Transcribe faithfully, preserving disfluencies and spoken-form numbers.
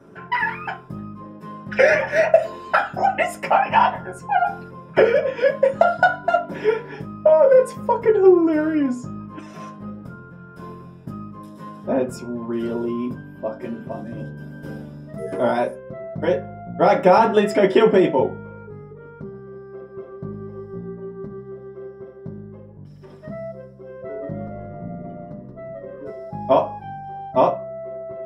What is going on in this world? Oh, that's fucking hilarious. That's really fucking funny. Alright. Right, right, guard, let's go kill people. Oh. Oh.